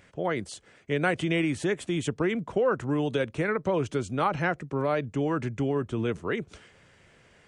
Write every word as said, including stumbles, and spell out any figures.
points. In nineteen eighty-six, the Supreme Court ruled that Canada Post does not have to provide door-to-door delivery.